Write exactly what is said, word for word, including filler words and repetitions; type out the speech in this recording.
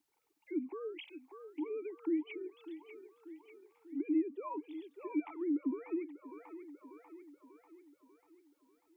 conversed with other creatures. Many adults cannot remember anything.